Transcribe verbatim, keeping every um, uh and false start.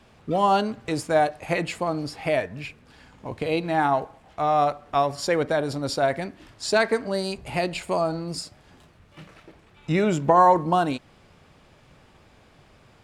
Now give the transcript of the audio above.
One is that hedge funds hedge. Okay, now uh, I'll say what that is in a second. Secondly, hedge funds use borrowed money